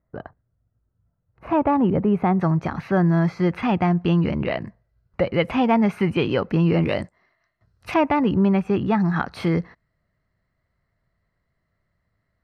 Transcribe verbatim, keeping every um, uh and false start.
了。菜单里的第三种角色呢，是菜单边缘人。对，在菜单的世界也有边缘人。菜单里面那些一样很好吃，